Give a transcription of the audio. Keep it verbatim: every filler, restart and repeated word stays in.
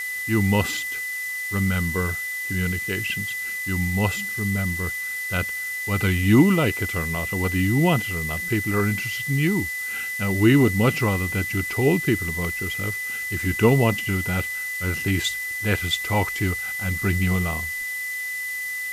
you must remember communications. You must remember that whether you like it or not, or whether you want it or not, people are interested in you. Now, we would much rather that you told people about yourself. If you don't want to do that, well, at least let us talk to you and bring you along.